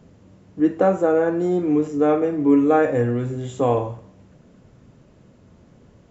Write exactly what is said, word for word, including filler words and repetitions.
Rita Zahara Moulavi Babu and Runme Shaw